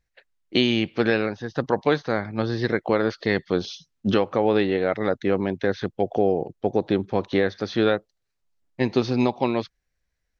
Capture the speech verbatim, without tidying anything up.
Y pues le lancé esta propuesta. No sé si recuerdas que pues yo acabo de llegar relativamente hace poco, poco tiempo aquí a esta ciudad. Entonces no conozco